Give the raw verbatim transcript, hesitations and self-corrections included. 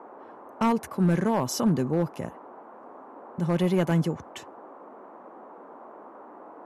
Allt kommer rasa om du åker. Det har det redan gjort.